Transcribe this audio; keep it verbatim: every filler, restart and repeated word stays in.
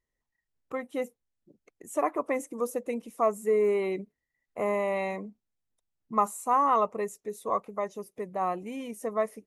Porque será que eu penso que você tem que fazer é, uma sala para esse pessoal que vai te hospedar ali? Você vai, fi-